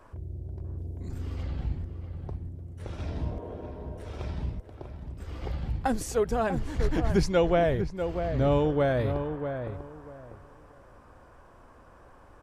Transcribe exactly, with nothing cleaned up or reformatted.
I'm so done. I'm so done. There's no way. There's no way. No way. No way.